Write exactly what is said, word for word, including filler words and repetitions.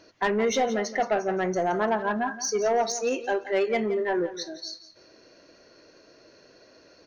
El meu germà és capaç de menjar de mala gana si veu ací el que ell anomena luxes.